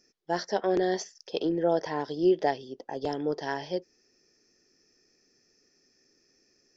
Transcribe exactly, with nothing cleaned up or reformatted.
وقت آن است که این را تغییر دهید اگر متعهد